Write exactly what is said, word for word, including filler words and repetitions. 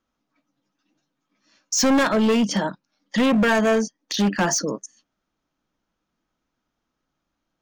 Sooner or later, three brothers, three castles.